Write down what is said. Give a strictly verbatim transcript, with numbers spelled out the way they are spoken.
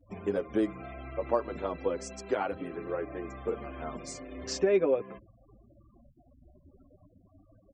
in a big apartment complex, it's got to be the right thing to put in a house. Stay going.